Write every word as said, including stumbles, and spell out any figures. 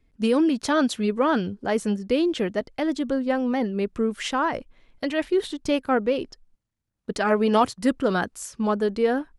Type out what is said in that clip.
The only chance we run lies in the danger that eligible young men may prove shy and refuse to take our bait. But are we not diplomats, mother dear?